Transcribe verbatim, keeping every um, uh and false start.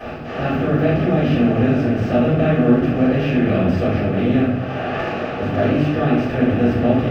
After evacuation orders in southern Beirut were issued on social media, Israeli strikes turned this multi